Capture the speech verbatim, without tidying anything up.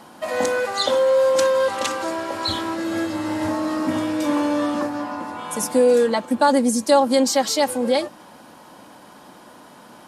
C'est ce que la plupart des visiteurs viennent chercher à Fontvieille.